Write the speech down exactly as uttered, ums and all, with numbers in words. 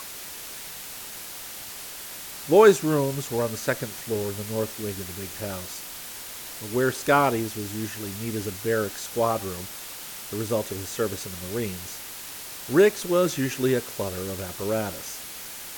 Loy's rooms were on the second floor in the north wing of the big house. But where Scotty's was usually neat as a barracks squad room, the result of his service in the Marines, Rick's was usually a clutter of apparatus.